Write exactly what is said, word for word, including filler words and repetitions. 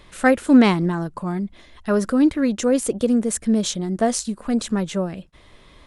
Frightful man, Malicorne, I was going to rejoice at getting this commission, and thus you quench my joy.